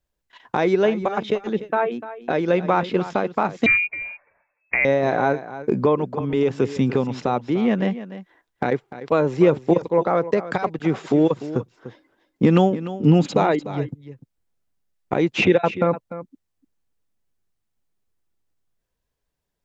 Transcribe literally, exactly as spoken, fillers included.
Aí lá embaixo ele sai, aí lá embaixo ele sai fazendo, é, a- igual no começo, assim, que eu não sabia, né? Aí fazia força, colocava até cabo de força e não, não saía. Aí tirar a tampa.